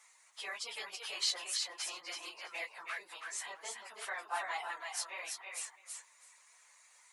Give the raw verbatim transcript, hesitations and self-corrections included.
Curative indications contained in the American Pruvings have been confirmed by my own experience.